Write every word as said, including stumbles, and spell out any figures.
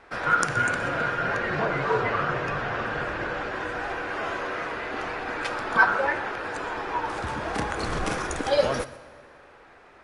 Popcorn?